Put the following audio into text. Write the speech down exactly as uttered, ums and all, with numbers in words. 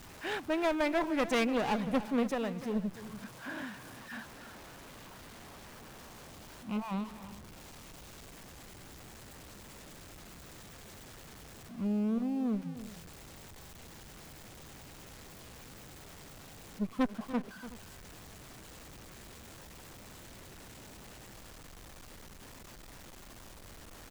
ไม่งั้นมันก็คงจะเจ๊งหรืออะไรก็ไม่เจริญขึ้นอืมอืม